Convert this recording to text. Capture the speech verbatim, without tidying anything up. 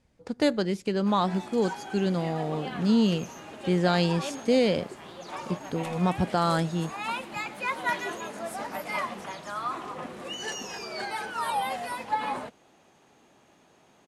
例えばですけど、まあ、服を作るのにデザインして、えっと、まあ、パターン引いて、